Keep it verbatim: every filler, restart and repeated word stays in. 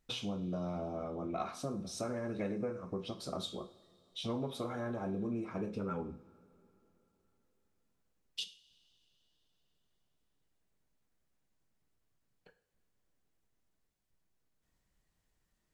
ولا ولا احسن، بس انا يعني غالبا هكون شخص اسوأ، عشان هم بصراحه يعني علموني حاجات ياما قوي.